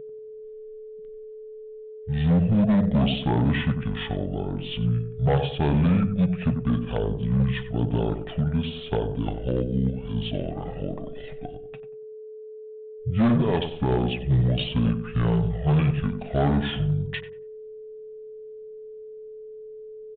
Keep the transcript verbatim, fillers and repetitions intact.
ظهور گسترش کشاورزی مسئله‌ای بود که به تدریج و در طول صدها و هزارها رخ داد. یه دسته از هوموسیپین هایی که کارشون